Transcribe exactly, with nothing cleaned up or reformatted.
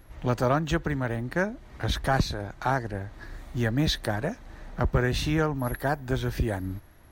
La taronja primerenca, escassa, agra i a més cara, apareixia al mercat desafiant.